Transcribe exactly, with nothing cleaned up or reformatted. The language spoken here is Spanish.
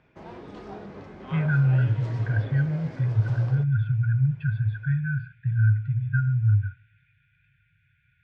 Era la edificación que gobernaba sobre muchas esferas de la actividad humana.